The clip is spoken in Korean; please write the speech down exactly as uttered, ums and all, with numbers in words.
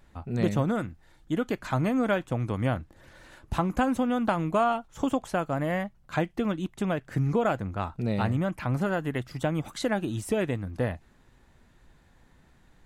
근데 네. 저는 이렇게 강행을 할 정도면 방탄소년단과 소속사 간의 갈등을 입증할 근거라든가 네. 아니면 당사자들의 주장이 확실하게 있어야 됐는데